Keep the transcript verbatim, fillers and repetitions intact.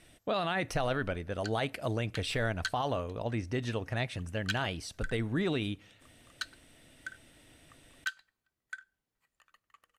Well, and I tell everybody that a like, a link, a share, and a follow, all these digital connections, they're nice, but they really